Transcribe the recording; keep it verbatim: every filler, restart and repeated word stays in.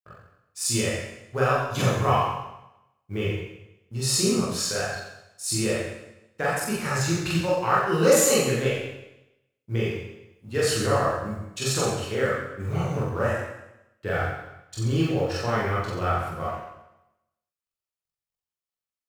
C A. Well, you're wrong. Me. You seem upset. C A. That's because you people aren't listening to me. Me. Yes, we are. We just don't care. We want more bread. Dad. To me, while trying not to laugh about it.